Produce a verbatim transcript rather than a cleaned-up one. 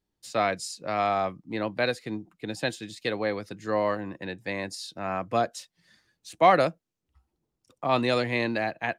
sides. Uh, you know, Betis can can essentially just get away with a draw in, in advance. Uh, but Sparta, on the other hand, at, at